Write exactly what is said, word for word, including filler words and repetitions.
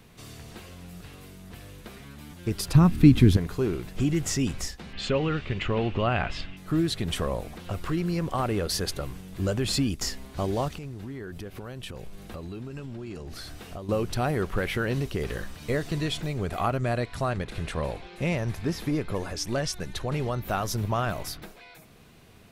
Its top features include heated seats, solar control glass, cruise control, a premium audio system, leather seats, a locking rear differential, aluminum wheels, a low tire pressure indicator, air conditioning with automatic climate control, and this vehicle has less than twenty-one thousand miles.